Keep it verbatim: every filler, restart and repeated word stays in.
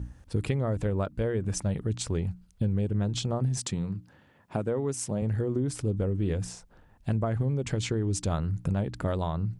So King Arthur let bury this knight richly, and made a mention on his tomb how there was slain Herluce le Bervius, and by whom the treachery was done, the knight Garlon,